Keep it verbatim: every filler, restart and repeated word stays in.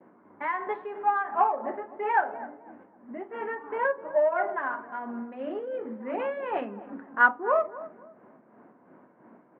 And the chiffon, oh, this is silk. This is a silk orna. Amazing. Apu?